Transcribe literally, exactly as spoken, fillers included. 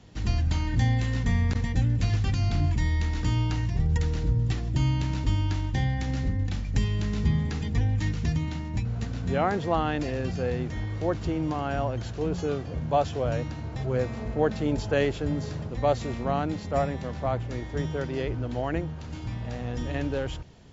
The Orange Line is a fourteen mile exclusive busway with fourteen stations. The buses run starting from approximately three thirty-eight in the morning and end their